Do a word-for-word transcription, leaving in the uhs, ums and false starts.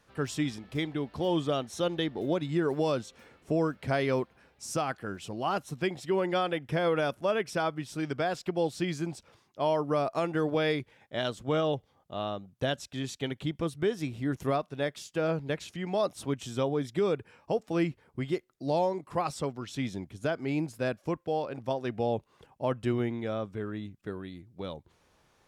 season came to a close on Sunday, but what a year it was for Coyote soccer. So lots of things going on in Coyote athletics. Obviously, the basketball seasons are uh, underway as well. Um, that's just going to keep us busy here throughout the next uh, next few months, which is always good. Hopefully, we get long crossover season because that means that football and volleyball are doing uh, very, very well.